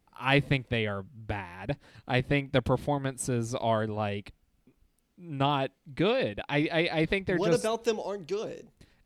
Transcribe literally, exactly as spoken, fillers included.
I think they are bad. I think the performances are like not good. I, I, I think they're what just... What about them aren't good?